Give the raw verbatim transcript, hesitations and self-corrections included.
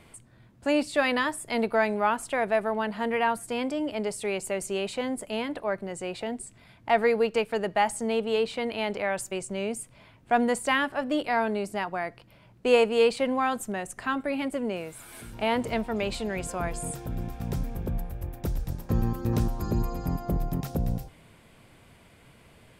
Please join us and a growing roster of over one hundred outstanding industry associations and organizations every weekday for the best in aviation and aerospace news from the staff of the Aero News Network, the aviation world's most comprehensive news and information resource.